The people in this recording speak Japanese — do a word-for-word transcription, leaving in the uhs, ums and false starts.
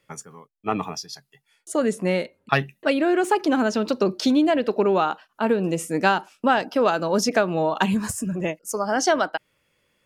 なんですけど、何の話でしたっけ？そうですね。はい。まあ、いろいろさっきの話もちょっと気になるところはあるんですが、まあ今日はあのお時間もありますので、その話はまた